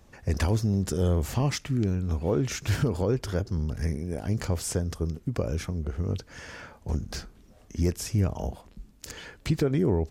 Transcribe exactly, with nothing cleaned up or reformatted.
in tausend äh, Fahrstühlen, Rollstü- Rolltreppen, äh, Einkaufszentren, überall schon gehört und jetzt hier auch. Peter Nero,